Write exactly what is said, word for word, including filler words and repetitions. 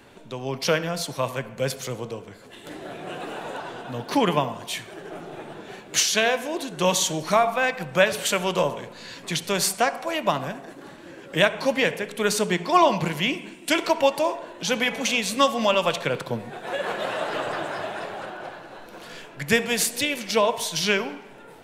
do łączenia słuchawek bezprzewodowych. No kurwa mać. Przewód do słuchawek bezprzewodowych. Przecież to jest tak pojebane, jak kobiety, które sobie golą brwi tylko po to, żeby je później znowu malować kredką. Gdyby Steve Jobs żył